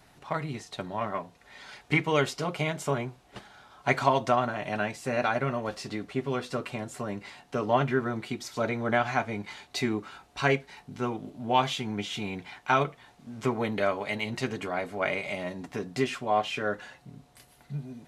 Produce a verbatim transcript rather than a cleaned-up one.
Party is tomorrow. People are still canceling. I called Donna and I said, I don't know what to do. People are still canceling. The laundry room keeps flooding. We're now having to pipe the washing machine out the window and into the driveway, and the dishwasher